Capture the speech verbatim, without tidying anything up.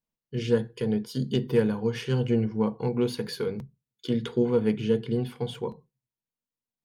Jacques Canotti était à la recherche d'une voix anglo-saxonne, qu'il trouve avec Jacqueline François.